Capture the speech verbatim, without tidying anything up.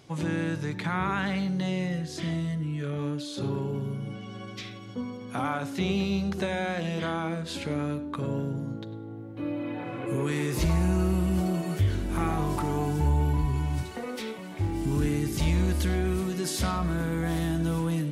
over the kindness in your soul. I think that I've struck gold. With you I'll grow old, with you through the summer and the winter.